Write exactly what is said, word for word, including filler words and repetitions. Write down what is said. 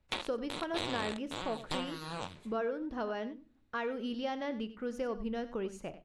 ছবিখনত নাৰ্গিছ ফখৰী, বৰুণ ধৱন আৰু ইলিয়ানা ডিক্ৰুজে অভিনয় কৰিছে।